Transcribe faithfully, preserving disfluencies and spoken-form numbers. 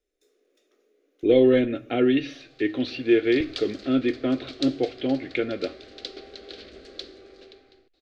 Lawren Harris est considéré comme un des peintres importants du Canada.